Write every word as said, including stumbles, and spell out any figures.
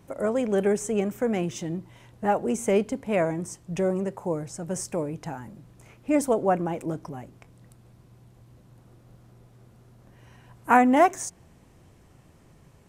of early literacy information that we say to parents during the course of a story time. Here's what one might look like. Our next